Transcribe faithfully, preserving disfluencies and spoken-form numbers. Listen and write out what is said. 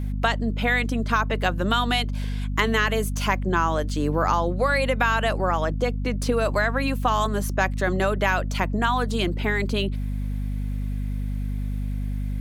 button parenting topic of the moment, and that is technology. We're all worried about it. We're all addicted to it. Wherever you fall on the spectrum, no doubt technology and parenting